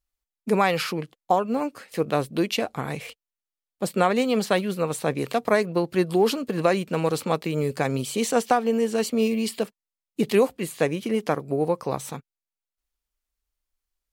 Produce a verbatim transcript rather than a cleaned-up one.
Gemeinschuldordnung für das Deutsche Reich. Постановлением Союзного Совета проект был предложен предварительному рассмотрению комиссии, составленной из восьми юристов и трех представителей торгового класса.